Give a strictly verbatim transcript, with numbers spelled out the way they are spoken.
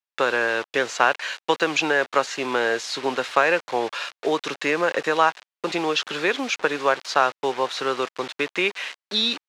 para pensar. Voltamos na próxima segunda-feira com outro tema. Até lá, continua a escrever-nos para eduardo sá arroba observador ponto pt e